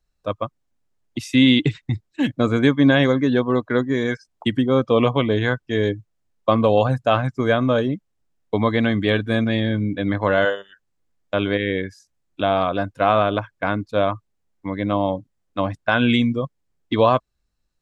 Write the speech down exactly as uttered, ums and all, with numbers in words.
Tapa. Y sí, no sé si opinas igual que yo, pero creo que es típico de todos los colegios que cuando vos estás estudiando ahí, como que no invierten en, en mejorar tal vez la, la entrada, las canchas, como que no, no es tan lindo. Y vos